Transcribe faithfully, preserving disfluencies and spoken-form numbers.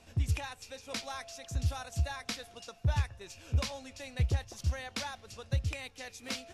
These cats fish for black chicks and try to stack shit, but the fact is, the only thing they catch is crab rappers, but they can't catch me.